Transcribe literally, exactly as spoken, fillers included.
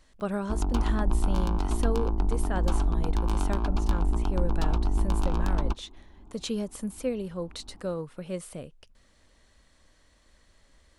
But her husband had seemed so dissatisfied with the circumstances hereabout since their marriage that she had sincerely hoped to go for his sake.